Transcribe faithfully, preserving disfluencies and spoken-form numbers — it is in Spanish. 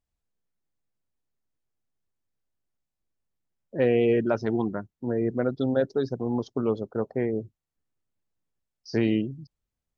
Eh, la segunda, medir menos de un metro y ser muy musculoso. Creo que sí,